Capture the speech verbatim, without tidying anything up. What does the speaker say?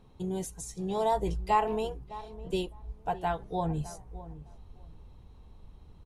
y Nuestra Señora del Carmen de Patagones.